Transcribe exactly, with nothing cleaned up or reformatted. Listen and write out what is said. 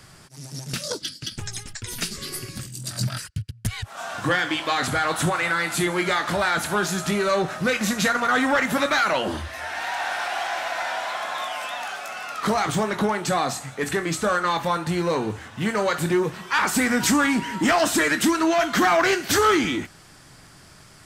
Grand Beatbox Battle twenty nineteen. We got Class versus D-Lo. Ladies and gentlemen, are you ready for the battle? Claps won the coin toss. It's gonna be starting off on D-Lo. You know what to do. I say the three, y'all say the two and the one. Crowd in three.